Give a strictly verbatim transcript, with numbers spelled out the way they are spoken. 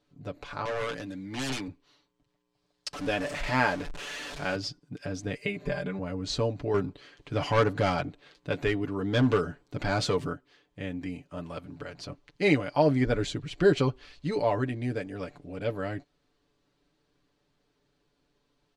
the power and the meaning that it had as as they ate that, and why it was so important to the heart of God that they would remember the Passover and the unleavened bread. So anyway, all of you that are super spiritual, you already knew that, and you're like, whatever, I